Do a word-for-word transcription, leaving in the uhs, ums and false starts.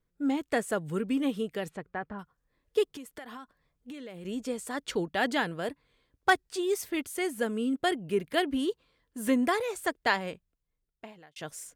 मैं तसव्वुर भी नहीं कर सकता था कि किस तरह गिलहरी जैसा छोटा जानवर पच्चीस फीट से ज़मीन पर गिर कर भी जिंदा रह सकता है। पहला शख्स